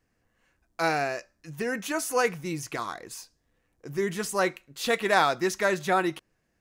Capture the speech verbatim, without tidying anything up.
Uh, they're just like these guys. They're just like, check it out. This guy's Johnny